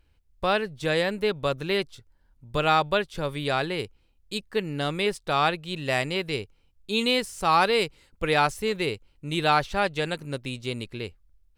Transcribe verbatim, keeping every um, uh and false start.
पर जयन दे बदले च बराबर छवि आह्‌ले इक नमें स्टार गी लैने दे इ'नें सारे प्रयासें दे निराशाजनक नतीजे निकले।